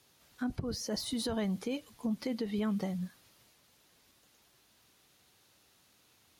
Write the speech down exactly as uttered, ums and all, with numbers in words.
Impose sa suzeraineté au comté de Vianden.